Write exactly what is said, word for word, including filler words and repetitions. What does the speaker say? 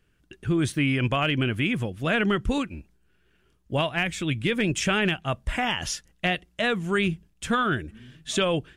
who is the embodiment of evil, Vladimir Putin, while actually giving China a pass at every turn. So